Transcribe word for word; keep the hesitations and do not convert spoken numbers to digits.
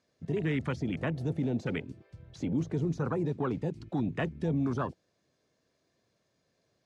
Entrega i facilitats de finançament. Si busques un servei de qualitat, contacta amb nosaltres.